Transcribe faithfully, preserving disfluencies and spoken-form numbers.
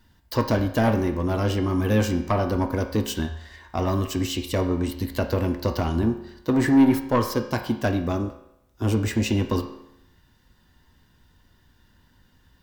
totalitarnej, bo na razie mamy reżim parademokratyczny, ale on oczywiście chciałby być dyktatorem totalnym, to byśmy mieli w Polsce taki Taliban, żebyśmy się nie pozbyli.